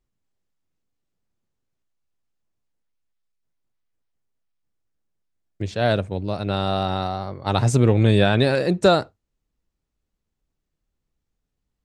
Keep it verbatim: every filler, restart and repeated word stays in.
مش عارف والله، انا على حسب الاغنيه يعني. انت